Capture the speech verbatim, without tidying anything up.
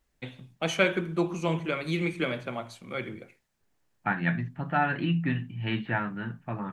Aşağı yukarı bir dokuz on kilometre, yirmi kilometre maksimum öyle bir yer. Hani ya biz Patara ilk gün heyecanlı falan